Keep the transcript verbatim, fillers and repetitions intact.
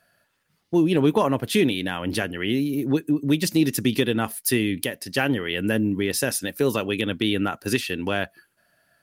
well, you know, we've got an opportunity now in January. We, we just needed to be good enough to get to January and then reassess. And it feels like we're going to be in that position where